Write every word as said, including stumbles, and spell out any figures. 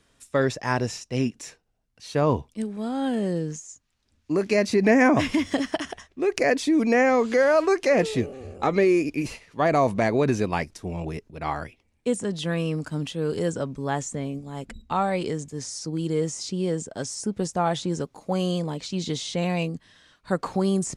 first out-of-state show. It was. Look at you now. Look at you now, girl. Look at you. I mean, right off back, what is it like touring with, with Ari? It's a dream come true. It is a blessing. Like, Ari is the sweetest. She is a superstar. She is a queen. Like, she's just sharing her queen